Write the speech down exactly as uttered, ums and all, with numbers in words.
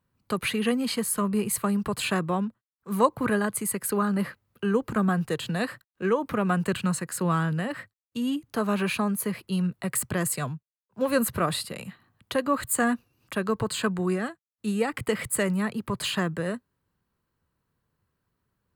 to przyjrzenie się sobie i swoim potrzebom wokół relacji seksualnych lub romantycznych, lub romantyczno-seksualnych i towarzyszących im ekspresjom. Mówiąc prościej, czego chcę, czego potrzebuję i jak te chcenia i potrzeby